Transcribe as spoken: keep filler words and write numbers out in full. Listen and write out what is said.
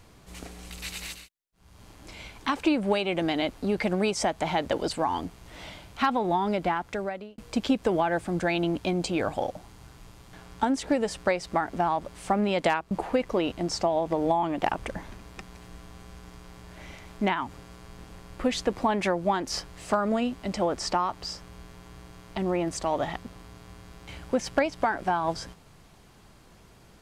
After you've waited a minute, you can reset the head that was wrong. Have a long adapter ready to keep the water from draining into your hole. Unscrew the Spray Smart valve from the adapter and quickly install the long adapter. Now, push the plunger once firmly until it stops and reinstall the head. With Spray Smart valves,